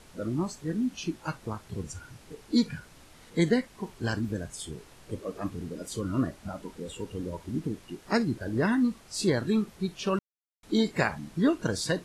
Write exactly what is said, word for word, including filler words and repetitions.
dai nostri amici a quattro zampe, i cani. Ed ecco la rivelazione, che poi tanto rivelazione non è, dato che è sotto gli occhi di tutti. Agli italiani si è rimpicciolito il cane. Gli oltre sette